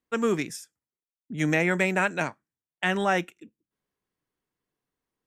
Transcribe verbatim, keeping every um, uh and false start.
the movies. You may or may not know. And like,